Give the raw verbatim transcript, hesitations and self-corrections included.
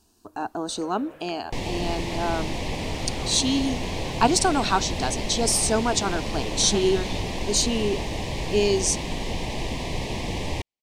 uh, L S U alum, and, and um, she, I just don't know how she does it. She has so much on her plate. She, she is